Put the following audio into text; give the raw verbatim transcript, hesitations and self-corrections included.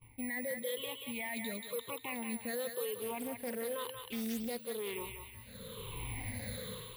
Final de Delia Fiallo. Fue protagonizada por Eduardo Ferrero y Hilda Carrero.